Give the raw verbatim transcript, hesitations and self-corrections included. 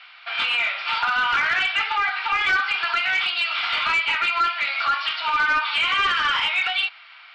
Cheers. Uh, Alright, before, before announcing the winner, can you invite everyone for your concert tomorrow? Yeah, everybody